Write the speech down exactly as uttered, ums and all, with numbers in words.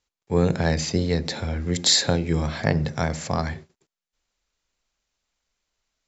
When I see it reach your hand, I find